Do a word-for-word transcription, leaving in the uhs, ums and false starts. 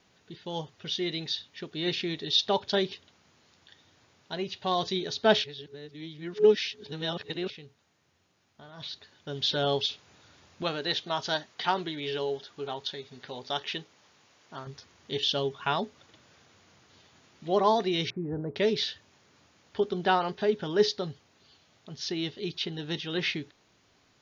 before proceedings should be issued is stocktake, and each party especially and ask themselves whether this matter can be resolved without taking court action, and if so, how. What are the issues in the case? Put them down on paper, list them, and see if each individual issue